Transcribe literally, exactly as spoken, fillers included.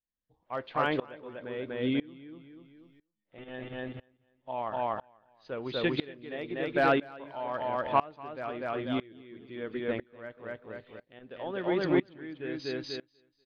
our triangle that was made, U and R. So we so should we get a negative, negative value for R, R and a positive value for U. We do everything correctly. And the only reason we drew this